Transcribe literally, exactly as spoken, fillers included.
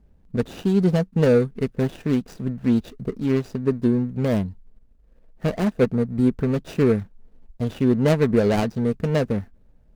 but she did not know if her shrieks would reach the ears of the doomed man. Her effort might be premature, and she would never be allowed to make another.